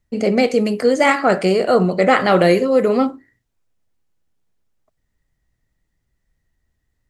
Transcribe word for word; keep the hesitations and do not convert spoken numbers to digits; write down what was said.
Mình thấy mệt thì mình cứ ra khỏi cái ở một cái đoạn nào đấy thôi đúng không?